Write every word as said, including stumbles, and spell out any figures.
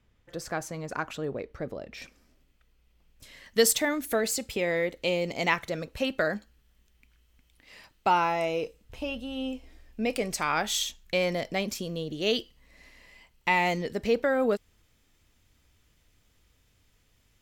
discussing is actually white privilege. This term first appeared in an academic paper by Peggy McIntosh in nineteen eighty-eight, and the paper was